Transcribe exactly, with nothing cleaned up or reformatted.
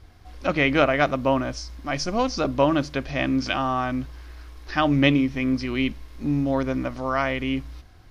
Okay, good, I got the bonus. I suppose the bonus depends on how many things you eat more than the variety.